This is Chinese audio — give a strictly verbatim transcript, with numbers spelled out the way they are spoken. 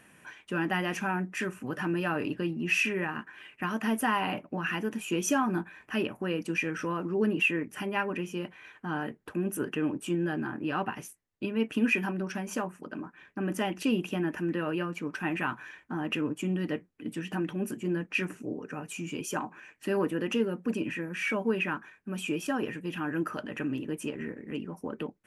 就让大家穿上制服，他们要有一个仪式啊。然后他在我孩子的学校呢，他也会就是说，如果你是参加过这些呃童子这种军的呢，也要把。因为平时他们都穿校服的嘛，那么在这一天呢，他们都要要求穿上呃这种军队的，就是他们童子军的制服，主要去学校。所以我觉得这个不仅是社会上，那么学校也是非常认可的这么一个节日，一个活动。